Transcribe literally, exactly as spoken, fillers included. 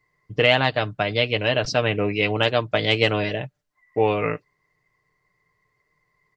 entré a la campaña que no era, o sea, me logué en una campaña que no era por,